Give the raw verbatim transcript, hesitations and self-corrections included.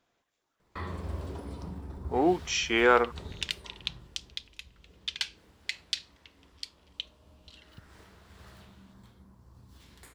Учер.